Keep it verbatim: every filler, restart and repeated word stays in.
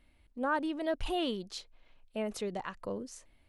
"Not even a page," answered the echoes.